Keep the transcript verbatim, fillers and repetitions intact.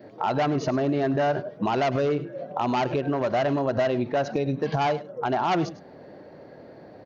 આગામી સમયની અંદર માલાભાઈ આ માર્કેટનો વધારેમાં વધારે વિકાસ કઈ રીતે થાય અને આ